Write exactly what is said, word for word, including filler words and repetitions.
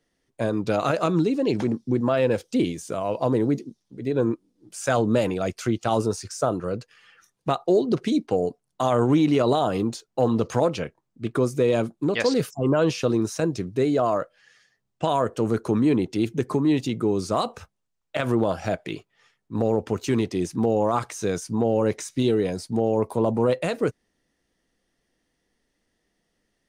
And uh, I, I'm leaving it with, with my N F Ts. Uh, I mean, we, we didn't sell many, like three thousand six hundred, but all the people are really aligned on the project because they have not yes. only financial incentive, they are part of a community. If the community goes up, everyone happy. More opportunities, more access, more experience, more collaborate, everything.